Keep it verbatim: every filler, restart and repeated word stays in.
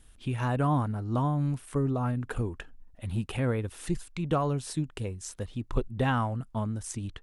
He had on a long fur-lined coat, and he carried a fifty dollar suitcase that he put down on the seat